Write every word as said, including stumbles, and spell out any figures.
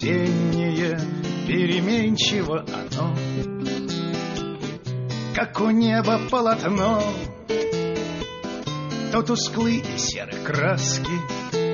Осеннее, переменчиво оно, как у неба полотно, то тусклые и серые краски,